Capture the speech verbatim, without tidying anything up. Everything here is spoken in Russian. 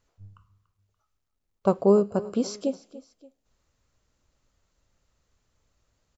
такое подписки